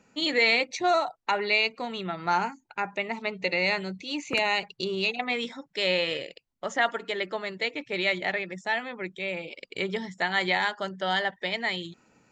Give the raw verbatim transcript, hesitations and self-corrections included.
Y de hecho, hablé con mi mamá, apenas me enteré de la noticia y ella me dijo que, o sea, porque le comenté que quería ya regresarme porque ellos están allá con toda la pena y